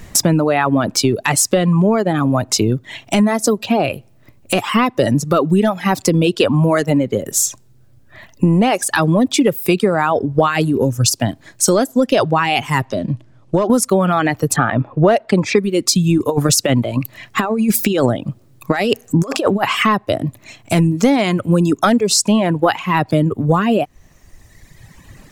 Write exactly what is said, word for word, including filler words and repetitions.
spend the way I want to. I spend more than I want to, and that's okay. It happens, but we don't have to make it more than it is. Next, I want you to figure out why you overspent. So let's look at why it happened. What was going on at the time? What contributed to you overspending? How are you feeling? Right? Look at what happened. And then when you understand what happened, why it